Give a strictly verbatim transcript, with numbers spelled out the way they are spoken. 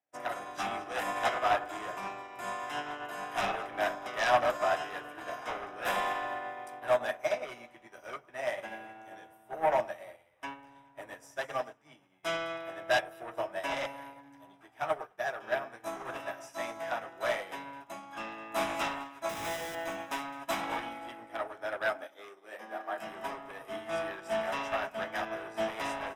It's kind of a G-lit kind of idea. Kind of looking at the down-up idea through that whole lick. And on the A, you could do the open A, and then forward on the A, and then second on the D, and then back and forth on the A. And you could kind of work that around the chord in that same kind of way. Or you could even kind of work that around the A lick. That might be a little bit easier, so you got to try and bring out those bass notes.